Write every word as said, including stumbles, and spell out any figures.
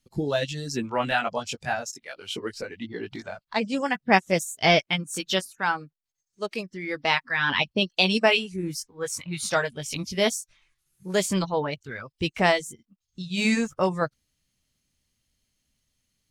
cool edges and run down a bunch of paths together. So we're excited to hear to do that. I do want to preface and say, just from looking through your background, I think anybody who's listen, who started listening to this, listen the whole way through, because you've over